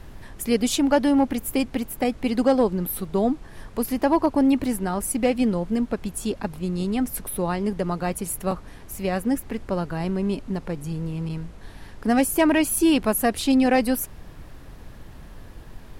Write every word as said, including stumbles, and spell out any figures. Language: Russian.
В следующем году ему предстоит предстать перед уголовным судом после того, как он не признал себя виновным по пяти обвинениям в сексуальных домогательствах, связанных с предполагаемыми нападениями. К новостям России по сообщению радио